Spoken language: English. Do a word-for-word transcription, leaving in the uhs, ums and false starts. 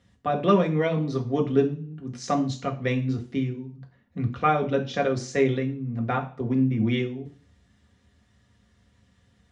By blowing realms of woodland, with sun-struck veins of field, and cloud-led shadows sailing about the windy wheel.